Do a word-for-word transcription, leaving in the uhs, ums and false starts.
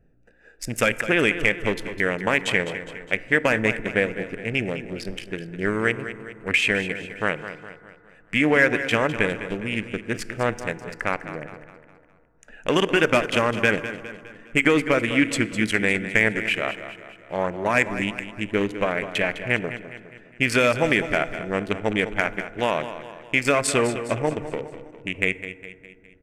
Since I clearly can't post it here on my channel, I hereby make it available to anyone who is interested in mirroring or sharing it with friends. Be aware that John Bennett believes that this content is copyrighted. A little bit about John Bennett. He goes by the YouTube username Bandershot. On LiveLeak, he goes by Jack Hammerton. He's a homeopath and runs a homeopathic blog. He's also a homophobe. He hates